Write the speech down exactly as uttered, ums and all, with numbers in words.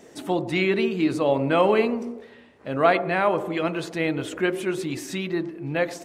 His full deity, He is all-knowing. And right now, if we understand the Scriptures, He's seated next